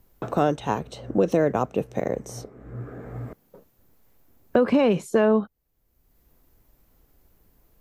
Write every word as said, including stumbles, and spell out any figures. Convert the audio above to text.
contact with their adoptive parents. Okay, so